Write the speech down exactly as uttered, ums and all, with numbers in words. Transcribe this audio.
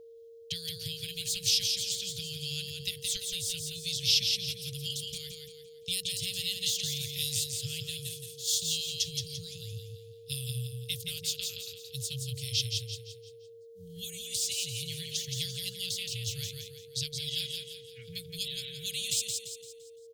There are proven to be some shows still going on. There are certainly some movies are shooting, but for the most part, the entertainment industry is kind of slowed to a crawl, uh, if not stopped in some locations. What are you seeing in your industry? You're in Los Angeles, right? Is that where you live? I mean, what, what, what are you seeing?